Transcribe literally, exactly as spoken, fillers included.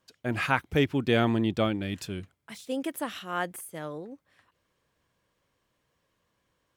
and hack people down when you don't need to? I think it's a hard sell.